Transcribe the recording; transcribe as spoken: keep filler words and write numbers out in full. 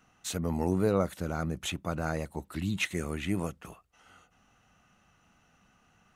jsem mluvil a která mi připadá jako klíč k jeho životu.